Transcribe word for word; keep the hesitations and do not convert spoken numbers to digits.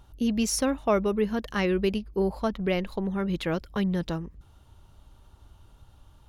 ই বিশ্বৰ সৰ্ববৃহৎ আয়ুৰ্বেদিক ঔষধ ব্ৰেণ্ডসমূহৰ ভিতৰত অন্যতম।